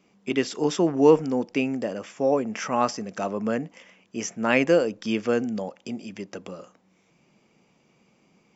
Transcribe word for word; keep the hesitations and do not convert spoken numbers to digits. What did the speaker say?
it is also worth noting that a fall in trust in the government is neither a given nor inevitable